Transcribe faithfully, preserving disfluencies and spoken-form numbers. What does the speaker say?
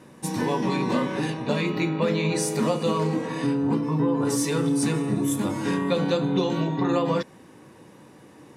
Было, да и ты по ней страдал. Вот бывало сердце пусто, когда к дому провожал.